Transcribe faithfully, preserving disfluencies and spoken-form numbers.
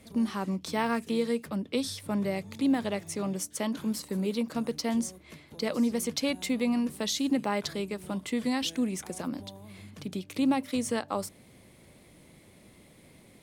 haben Chiara Gehrig und ich von der Klimaredaktion des Zentrums für Medienkompetenz der Universität Tübingen verschiedene Beiträge von Tübinger Studis gesammelt, die die Klimakrise aus